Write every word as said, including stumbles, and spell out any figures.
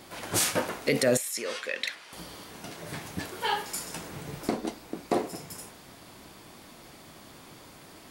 it does seal good.